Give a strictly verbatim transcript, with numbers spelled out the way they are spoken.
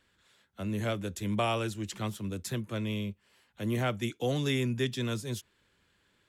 And you have the timbales, which comes from the timpani. And you have the only indigenous instrument